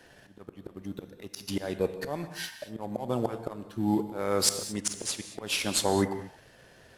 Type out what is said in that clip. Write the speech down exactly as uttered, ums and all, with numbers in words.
w w w dot a t d i dot com, and you're more than welcome to uh, submit specific questions or requests.